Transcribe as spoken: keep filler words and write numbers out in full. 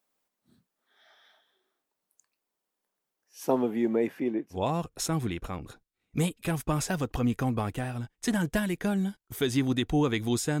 Voir sans vous les prendre. Mais quand vous pensez à votre premier compte bancaire, tu sais, dans le temps à l'école, là, vous faisiez vos dépôts avec vos cents,